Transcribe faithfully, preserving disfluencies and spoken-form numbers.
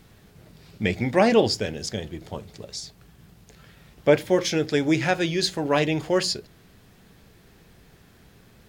Making bridles, then, is going to be pointless. But fortunately, we have a use for riding horses.